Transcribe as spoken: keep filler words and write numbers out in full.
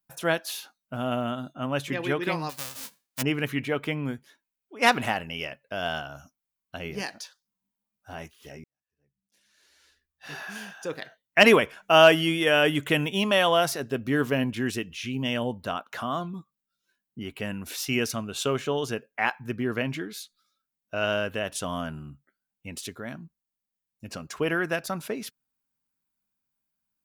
threats, uh, unless you're yeah, joking. We, we don't love them. And even if you're joking, we haven't had any yet. Uh, I, yet. I, I, it's okay. Anyway, uh, you uh, you can email us at the beervengers at gmail dot com. You can see us on the socials at, at the beervengers. Uh, that's on Instagram. It's on Twitter. That's on Facebook.